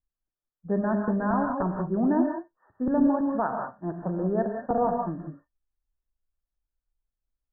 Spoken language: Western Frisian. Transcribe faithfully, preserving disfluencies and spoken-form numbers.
De nasjonaal kampioene spile mei swart en ferlear ferrassend.